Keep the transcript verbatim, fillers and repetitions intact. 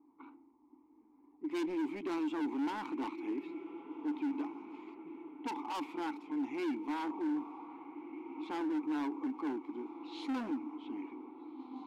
Ik weet niet of u daar eens over nagedacht heeft. Dat u da- toch afvraagt van, hé, hey, waarom zou dat nou een koperen slang zijn geweest?